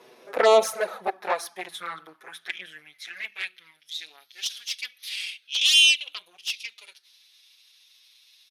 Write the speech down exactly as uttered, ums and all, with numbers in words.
красных. Вот раз перец у нас был просто изумительный, поэтому взяла две штучки. И огурчики